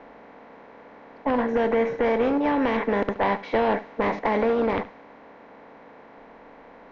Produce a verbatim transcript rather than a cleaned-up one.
آزاده سرین یا مهناز افشار، مسئله این است